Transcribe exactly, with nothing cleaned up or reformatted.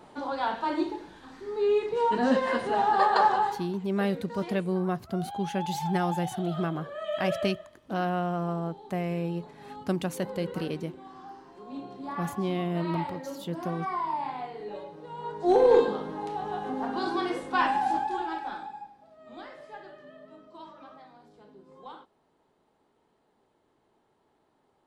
Nemajú tú potrebu ma v tom skúšať, že si naozaj som ich mama. Aj v tej, uh, tej, v tom čase v tej triede. Vlastne mám pocit, že to...